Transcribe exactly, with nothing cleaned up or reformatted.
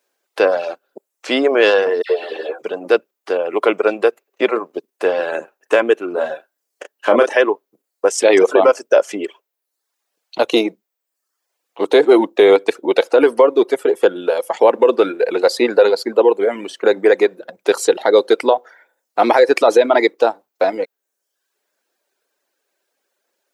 في براندات لوكال براندات كتير بتعمل خامات حلوه بس أيوة بتفرق بقى في التقفيل اكيد وتختلف برضو وتفرق في في حوار برضو الغسيل ده الغسيل ده برضو بيعمل مشكله كبيره جدا. تغسل حاجه وتطلع اهم حاجه تطلع زي ما انا جبتها فاهم